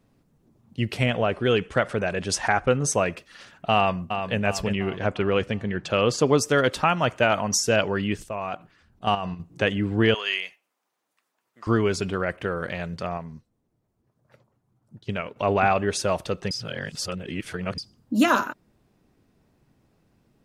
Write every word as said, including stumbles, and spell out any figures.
you can't like really prep for that. It just happens. Like, um, um and that's um, when you um, have to really think on your toes. So was there a time like that on set where you thought um, that you really grew as a director and, um, you know, allowed yourself to think so, you know, yeah.